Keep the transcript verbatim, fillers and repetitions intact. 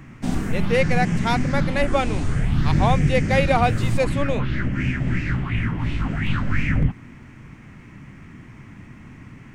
एतेक रक्षात्मक नहीं बनू आ हम जे कहि रहल छी से सुनू।